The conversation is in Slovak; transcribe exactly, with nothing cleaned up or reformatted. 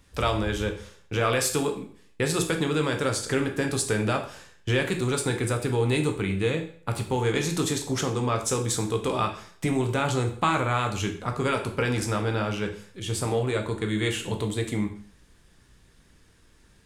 trávne, že, že ale ja si to, ja si to spätne uvedomujem aj teraz, skrýme tento stand-up, že aké to úžasné, keď za tebou niekto príde a ti povie, vieš, že to tiež skúšam doma a chcel by som toto a ty mu dáš len pár rád, že ako veľa to pre nich znamená, že, že sa mohli ako keby, vieš, o tom s niekým